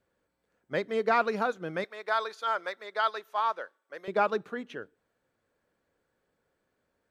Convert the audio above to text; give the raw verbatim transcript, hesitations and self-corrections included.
Make me a godly husband. Make me a godly son. Make me a godly father. Make me a godly preacher.